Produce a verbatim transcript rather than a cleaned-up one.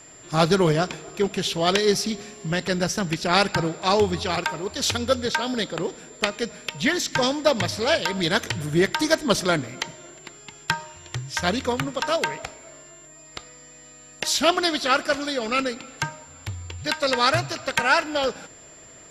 हाजिर होया, क्योंकि सवाल ये सी मैं कहता सा विचार करो, आओ विचार करो तो संगत के सामने करो, ताकि जिस कौम का मसला है मेरा व्यक्तिगत मसला नहीं, सारी कौम को पता हो, सामने विचार करने आना नहीं, ते तलवारां ते तकरार नाल